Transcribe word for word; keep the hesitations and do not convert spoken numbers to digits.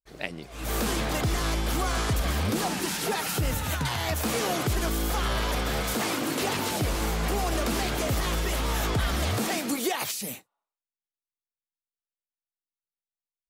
Ennyi. Reaction.